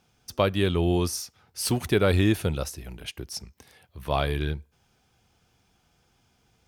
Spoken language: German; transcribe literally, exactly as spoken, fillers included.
Was ist bei dir los? Such dir da Hilfe und lass dich unterstützen. Weil